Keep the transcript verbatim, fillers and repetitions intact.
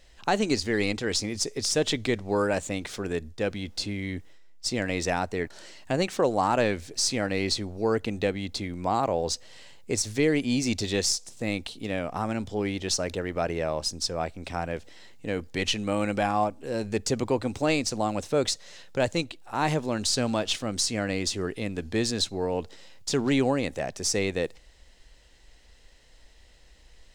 I think it's very interesting. It's it's such a good word, I think, for the W two C R N As out there. And I think for a lot of C R N As who work in W two models, it's very easy to just think, you know, I'm an employee just like everybody else, and so I can kind of, you know, bitch and moan about uh, the typical complaints along with folks. But I think I have learned so much from C R N As who are in the business world to reorient that, to say that